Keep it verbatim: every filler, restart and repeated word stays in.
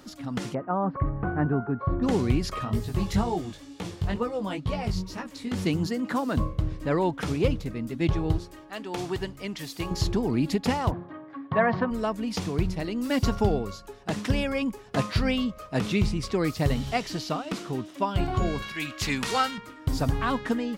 come to get asked, and all good stories come to be told. And where all my guests have two things in common. They're all creative individuals, and all with an interesting story to tell. There are some lovely storytelling metaphors, a clearing, a tree, a juicy storytelling exercise called five, four, three, two, one, some alchemy,